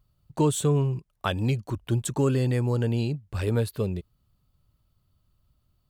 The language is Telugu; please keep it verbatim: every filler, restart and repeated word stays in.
కోసం అన్నీ గుర్తుంచుకోలేనేమోనని భయమేస్తోంది.